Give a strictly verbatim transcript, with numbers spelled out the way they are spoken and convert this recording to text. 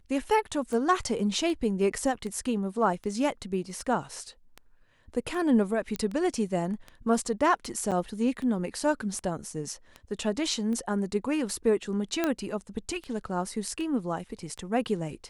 The effect of the latter in shaping the accepted scheme of life is yet to be discussed. The canon of reputability, then, must adapt itself to the economic circumstances, the traditions, and the degree of spiritual maturity of the particular class whose scheme of life it is to regulate.